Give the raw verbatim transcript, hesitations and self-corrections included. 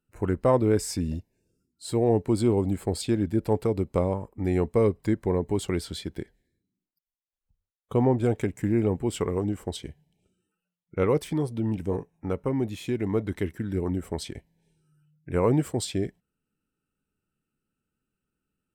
Pour les parts de S C I, seront imposés au revenu foncier les détenteurs de parts n'ayant pas opté pour l'impôt sur les sociétés. Comment bien calculer l'impôt sur les revenus fonciers ? La loi de finances deux mille vingt n'a pas modifié le mode de calcul des revenus fonciers. Les revenus fonciers